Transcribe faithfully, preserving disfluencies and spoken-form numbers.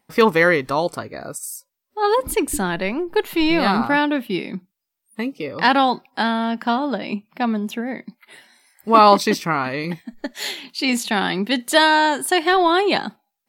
I feel very adult, I guess. Oh, that's exciting. Good for you. Yeah. I'm proud of you. Thank you. Adult uh, Carly coming through. Well, she's trying. She's trying. But, uh, so how are you?